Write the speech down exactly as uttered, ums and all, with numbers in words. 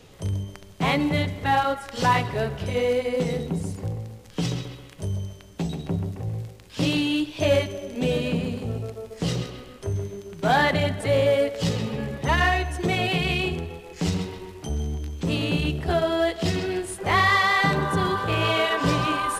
and it felt like a kiss. He hit me, but it didn't hurt me. He couldn't stand to hear me